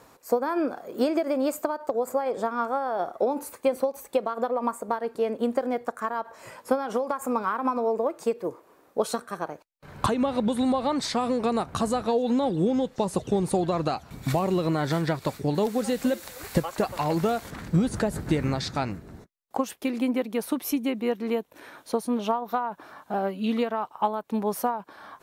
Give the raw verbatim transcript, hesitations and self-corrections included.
Содан елдерден естіп аттық, осылай жаңағы оңтүстіктен солтүстікке бағдарламасы бар екен, интернетті қарап, содан жолдасымның арманы болды ғой кету, осы жаққа қарай. Қаймағы бұзылмаған шағын ғана қазақ ауылына он отбасы қоныс аударды. Барлығына жан-жақты қолдау көрсетіліп, тіпті алды өз кәсіптерін ашқан. Көшіп келгендерге субсидия беріледі, сосын жалға үйлері алатын болса,